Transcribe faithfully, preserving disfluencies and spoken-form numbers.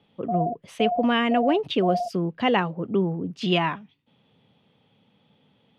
huɗu, sai kuma na wanke wasu kala huɗu jiya.